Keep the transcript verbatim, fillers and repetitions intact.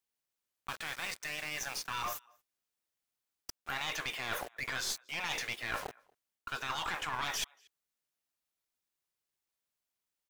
But dude, these D Ds and stuff, they need to be careful, because you need to be careful, because they're looking to arrest